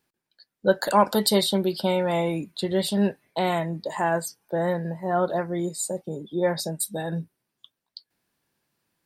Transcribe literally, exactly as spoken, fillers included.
The competition became a tradition and has been held every second year since then.